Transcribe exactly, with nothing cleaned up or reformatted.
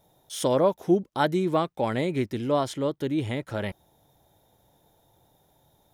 सोरो खूब आदीं वा कोणेंय घेतिल्लो आसलो तरी हें खरें.